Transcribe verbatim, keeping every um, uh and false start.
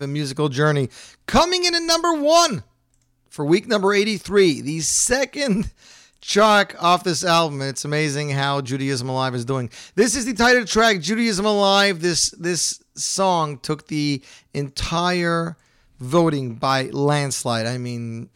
a musical journey. Coming in at number one for week number eighty-three, the second track off this album. It's amazing how Judaism Alive is doing. This is the title track, Judaism Alive. This this song took the entire voting by landslide. I mean,